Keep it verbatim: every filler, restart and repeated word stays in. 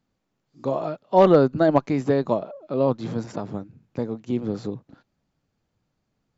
Got all the night markets there got a lot of different stuff one like got games also